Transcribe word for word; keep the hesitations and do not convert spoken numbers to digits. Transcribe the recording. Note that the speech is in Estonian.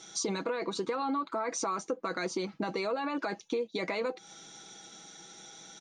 Sime praegused jalanõud kaheksa aastat tagasi, nad ei ole veel katki ja käivad